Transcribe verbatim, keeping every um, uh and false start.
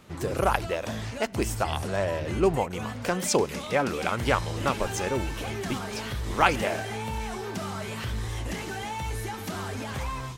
Rider, e questa è l'omonima canzone, e allora andiamo Napa zero uno, Beat Rider.